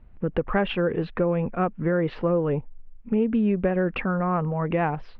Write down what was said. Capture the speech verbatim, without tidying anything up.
but the pressure is going up very slowly. Maybe you better turn on more gas.